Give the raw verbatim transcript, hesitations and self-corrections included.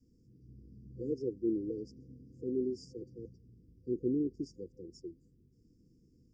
Lives have been lost, families shattered, and communities left unsafe.